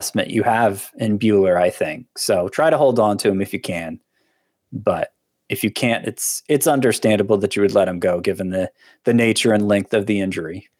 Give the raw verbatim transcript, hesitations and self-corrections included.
investment you have in Buehler, I think. So try to hold on to him if you can. But if you can't, it's it's understandable that you would let him go given the the nature and length of the injury.